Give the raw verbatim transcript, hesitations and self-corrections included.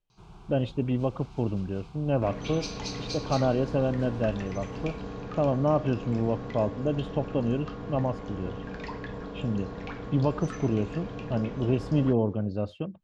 Ben işte bir vakıf kurdum diyorsun. Ne vakfı? İşte Kanarya Sevenler Derneği Vakfı. Tamam, ne yapıyorsun bu vakıf altında? Biz toplanıyoruz, namaz kılıyoruz. Şimdi bir vakıf kuruyorsun. Hani resmi bir organizasyon.